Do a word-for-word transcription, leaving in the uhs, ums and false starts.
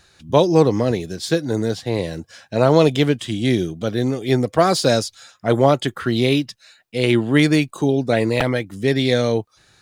boatload of money that's sitting in this hand, and I want to give it to you. But in in the process, I want to create a really cool dynamic video